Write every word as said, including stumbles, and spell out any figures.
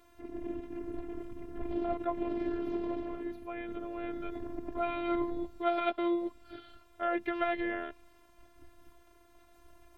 A couple of years ago, he's playing in the wind and whoa, whoa. Alright, come back here.